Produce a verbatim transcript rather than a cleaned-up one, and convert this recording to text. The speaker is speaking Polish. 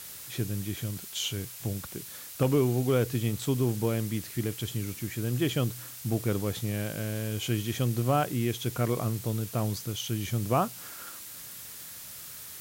siedemdziesiąt trzy punkty. To był w ogóle tydzień cudów, bo Embiid chwilę wcześniej rzucił siedemdziesiąt, Booker właśnie sześćdziesiąt dwa i jeszcze Karl Anthony Towns też sześćdziesiąt dwa.